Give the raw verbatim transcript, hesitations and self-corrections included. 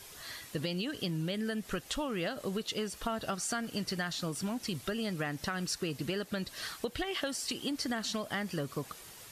The venue in mainland Pretoria, which is part of Sun International's multi-billion rand Times Square development, will play host to international and local